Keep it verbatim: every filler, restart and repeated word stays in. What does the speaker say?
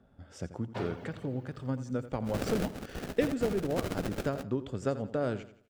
Ça coûte quatre euros quatre-vingt-dix-neuf par mois seulement, et vous avez droit à des tas d'autres avantages.